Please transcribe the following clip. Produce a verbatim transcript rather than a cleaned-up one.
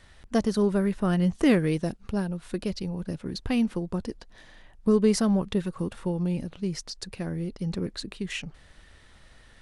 That is all very fine in theory, that plan of forgetting whatever is painful, but it will be somewhat difficult for me, at least, to carry it into execution.